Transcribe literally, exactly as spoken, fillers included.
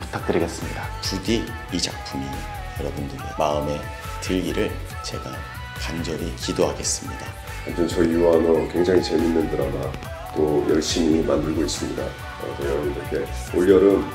부탁드리겠습니다. 부디 이 작품이 여러분들의 마음에 들기를 제가 간절히 기도하겠습니다. 아무튼 저희 유아너 굉장히 재밌는 드라마 또 열심히 만들고 있습니다. 어, 여러분들께 올여름